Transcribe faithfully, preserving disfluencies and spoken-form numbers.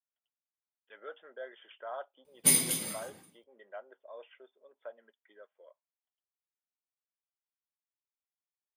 Der württembergische Staat ging jedoch sehr gewaltig gegen den Landesausschuss und seine Mitglieder vor.